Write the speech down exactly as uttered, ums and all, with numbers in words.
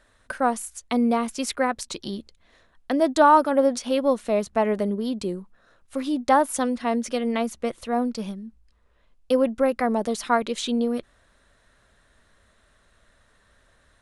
crusts, and nasty scraps to eat, and the dog under the table fares better than we do, for he does sometimes get a nice bit thrown to him. It would break our mother's heart if she knew it.